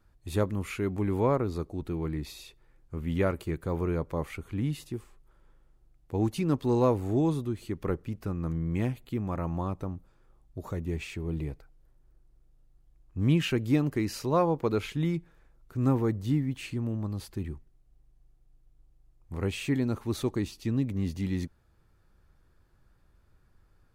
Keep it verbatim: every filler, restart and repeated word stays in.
Зябнувшие бульвары закутывались в яркие ковры опавших листьев. Паутина плыла в воздухе, пропитанном мягким ароматом уходящего лета. Миша, Генка и Слава подошли к Новодевичьему монастырю. В расщелинах высокой стены гнездились